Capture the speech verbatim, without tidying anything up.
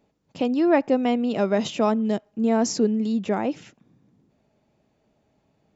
can you recommend me a restaurant near Soon Lee Drive